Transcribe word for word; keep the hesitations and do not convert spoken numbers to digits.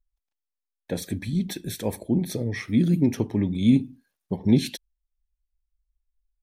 Das Gebiet ist aufgrund seiner schwierigen Topologie noch nicht